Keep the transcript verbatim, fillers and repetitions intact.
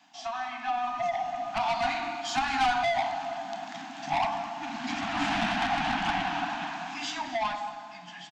Say no more. Know what I mean? Say no more. What? Is your wife